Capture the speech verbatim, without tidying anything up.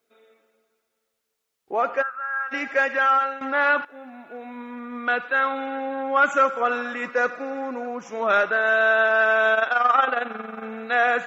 وكذلك جعلناكم أمة وسطا لتكونوا شهداء على الناس